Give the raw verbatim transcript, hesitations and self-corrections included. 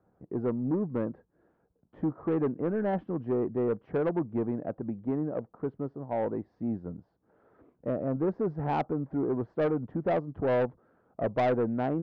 is a movement to create an international day of charitable giving at the beginning of Christmas and holiday seasons. And, and this has happened through, it was started in two thousand twelve uh, by the nine